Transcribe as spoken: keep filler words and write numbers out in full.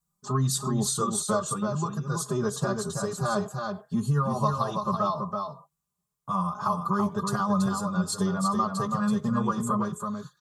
three schools so special. You look at the state of Texas, they've had, you hear all the hype about, about uh, how great the talent is in that state, and I'm not taking anything away from it.